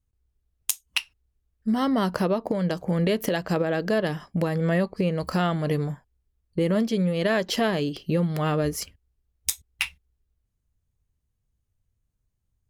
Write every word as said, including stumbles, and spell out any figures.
Maama akaba akunda kundeetera akabaragara bwanyuma y'okwimuka aha murimo. Leero nginywire aha chai y'omu mwabazyo.